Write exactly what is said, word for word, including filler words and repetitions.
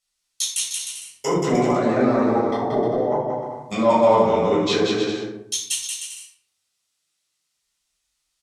otu nwaanyị na-agụ akwụkwọ nọ ọdụ n'oche